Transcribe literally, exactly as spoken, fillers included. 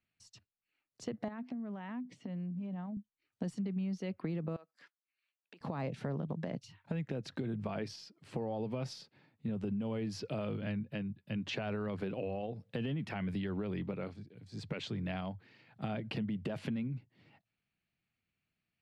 sit back and relax and, you know, listen to music, read a book, be quiet for a little bit. I think that's good advice for all of us. You know, the noise of and and and chatter of it all at any time of the year, really, but especially now, uh, can be deafening.